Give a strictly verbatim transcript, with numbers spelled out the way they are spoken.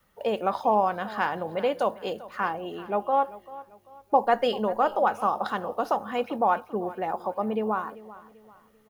เอกละครน่ะค่ะ หนูไม่ได้จบเอกไทย แล้วก็ปกติหนูก็ตรวจสอบอะค่ะ หนูก็ส่งให้พี่บอส approve แล้ว เขาก็ไม่ได้ว่า